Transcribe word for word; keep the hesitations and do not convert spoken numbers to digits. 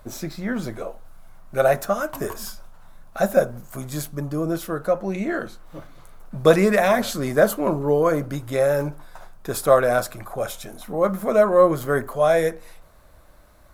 six years ago that I taught this. I thought we'd just been doing this for a couple of years. But it actually, that's when Roy began to start asking questions. Roy, before that, Roy was very quiet.